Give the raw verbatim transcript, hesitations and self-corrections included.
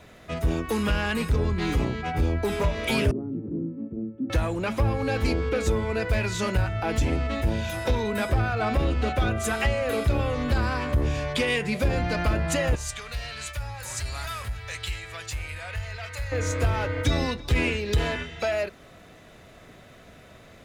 Un manicomio un po' in da una fauna di persone, personaggi, una pala molto pazza e rotonda che diventa pazzesco nell'spazio e chi fa girare la testa a tutti le persone.